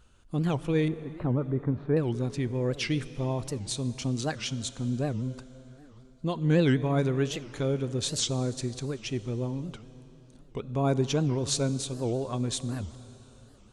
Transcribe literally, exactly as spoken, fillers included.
And hopefully it cannot be concealed that he bore a chief part in some transactions condemned, not merely by the rigid code of the society to which he belonged, but by the general sense of all honest men.